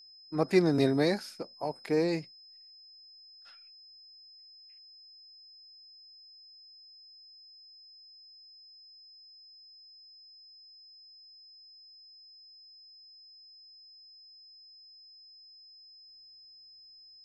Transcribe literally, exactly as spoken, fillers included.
No tiene ni el mes. Ok.